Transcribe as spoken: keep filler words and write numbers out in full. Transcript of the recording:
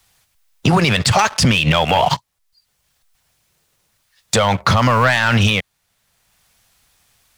He wouldn't even talk to me no more. Don't come around here.